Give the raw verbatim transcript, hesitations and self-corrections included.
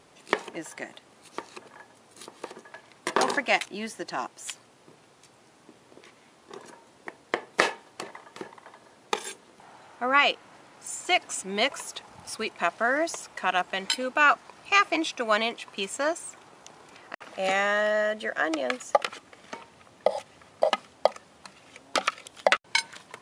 is good. Don't forget, use the tops. Alright, six mixed sweet peppers cut up into about half inch to one inch pieces. Add your onions.